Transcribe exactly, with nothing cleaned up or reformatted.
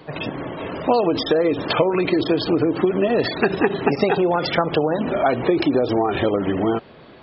Well, I would say it's totally consistent with who Putin is. You think he wants Trump to win? I think he doesn't want Hillary to win.